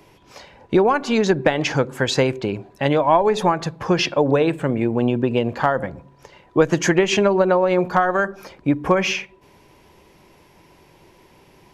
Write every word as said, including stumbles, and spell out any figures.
You'll want to use a bench hook for safety, and you'll always want to push away from you when you begin carving. With a traditional linoleum carver, you push